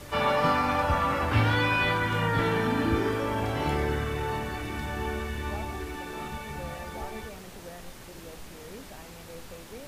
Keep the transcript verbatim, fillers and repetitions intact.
Daughter Damage Awareness video series. I'm Andrea Favorite.